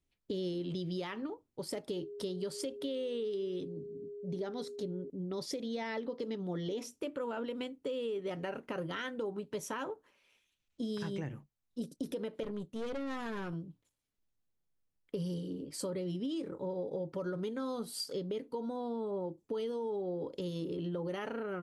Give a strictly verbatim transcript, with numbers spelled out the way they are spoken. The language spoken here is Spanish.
eh, liviano, o sea, que, que yo sé que, digamos, que n- no sería algo que me moleste probablemente de andar cargando o muy pesado Ah, y, claro. y, y que me permitiera eh, sobrevivir o, o por lo menos eh, ver cómo puedo eh, lograr